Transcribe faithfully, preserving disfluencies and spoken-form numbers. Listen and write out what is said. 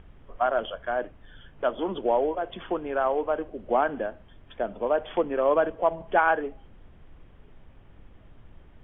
vara zvakare. Tazonzwawo vatifonerawo vari kuGwanda, tikanzwa vatifonerawo vari kwaMutare.